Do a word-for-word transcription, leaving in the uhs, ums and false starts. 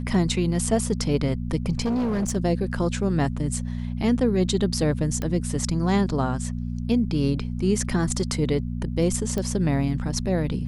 country necessitated the continuance of agricultural methods and the rigid observance of existing land laws. Indeed, these constituted the basis of Sumerian prosperity.